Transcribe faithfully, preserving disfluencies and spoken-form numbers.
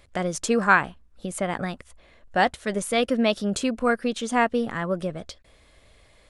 "That is too high," he said at length, "but for the sake of making two poor creatures happy, I will give it."